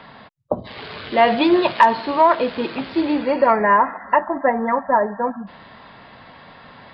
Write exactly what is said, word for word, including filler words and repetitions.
La vigne a souvent été utilisée dans l'art, accompagnant par exemple